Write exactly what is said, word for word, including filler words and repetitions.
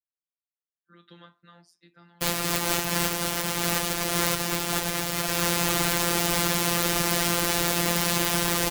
L'automaintenance est un enjeu.